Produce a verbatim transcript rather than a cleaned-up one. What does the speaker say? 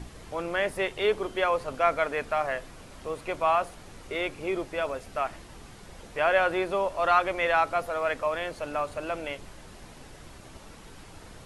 उनमें से एक रुपया वो सदका कर देता है तो उसके पास एक ही रुपया बचता है। प्यारे अजीज़ों, और आगे मेरे आका सरवर कौनैन सल्लल्लाहु अलैहि वसल्लम ने